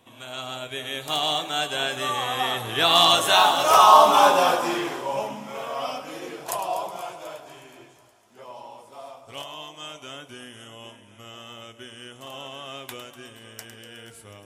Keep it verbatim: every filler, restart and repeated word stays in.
بها مددی یا زهرا مددی